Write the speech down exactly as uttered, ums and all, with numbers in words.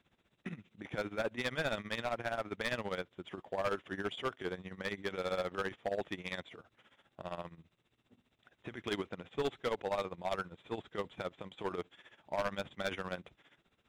because that D M M may not have the bandwidth that's required for your circuit, and you may get a very faulty answer. Um, typically with an oscilloscope, a lot of the modern oscilloscopes have some sort of R M S measurement